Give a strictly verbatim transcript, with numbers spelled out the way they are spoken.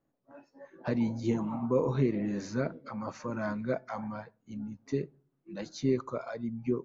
Hari igihe mboherereza amafaranga, ama inite ndakeka ari byo.